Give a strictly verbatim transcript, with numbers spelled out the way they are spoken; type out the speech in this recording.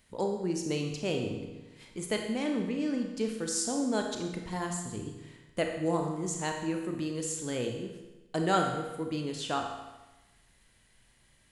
always maintained is that men really differ so much in capacity that one is happier for being a slave, another for being a shop.